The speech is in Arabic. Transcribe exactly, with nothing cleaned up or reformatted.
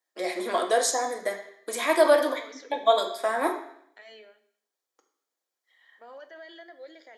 يعني ما اقدرش اعمل ده، ودي حاجة برضو بحسها غلط، فاهمة؟ ايوه، ما هو ده بقى اللي انا بقولك